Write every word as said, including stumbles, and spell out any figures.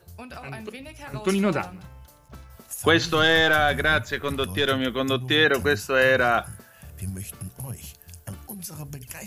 Und auch ein wenig Antonino Danna. Questo era, grazie condottiero mio condottiero, questo era